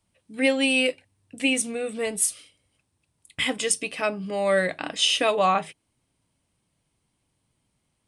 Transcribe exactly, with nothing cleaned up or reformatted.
really these movements have just become more uh, show-off.